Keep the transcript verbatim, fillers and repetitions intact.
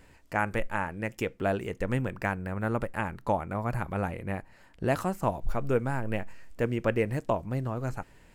การไปอ่านเนี่ยเก็บรายละเอียดจะไม่เหมือนกันนะเพราะนั้นเราไปอ่านก่อนนะว่าเขาถามอะไรเนี่ยและข้อสอบครับโดยมากเนี่ยจะมีประเด็นให้ตอบไม่น้อยกว่า